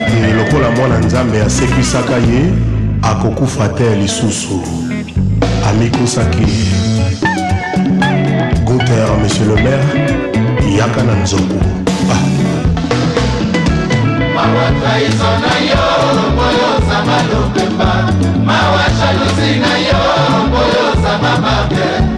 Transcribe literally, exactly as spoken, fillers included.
Et lokola mwana nzambe asekwisaka ye akokufa te lisusu amikosaki Gunther monsieur le maire yaka na nzoku ah Mawata izona yo boyo sama lopemba mawa chalusi na yo boyo sama mabde